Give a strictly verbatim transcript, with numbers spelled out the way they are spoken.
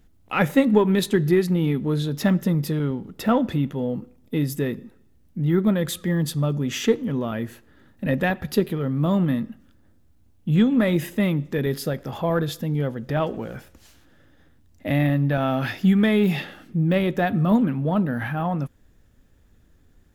I think what Mister Disney was attempting to tell people is that you're going to experience some ugly shit in your life, and at that particular moment, you may think that it's like the hardest thing you ever dealt with. And uh, you may, may at that moment wonder how in the